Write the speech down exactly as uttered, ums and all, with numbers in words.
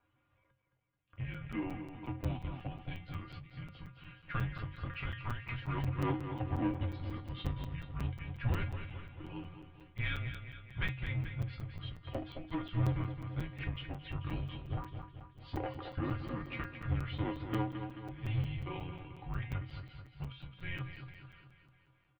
And uh, a couple other fun things that I seen in some training sections. Training just real good. Overall, this is episode you really enjoyed. Um, and making these episodes also that's one of the things your sponsor goes for. So it's good to check your subs out. The uh, greatest, most advanced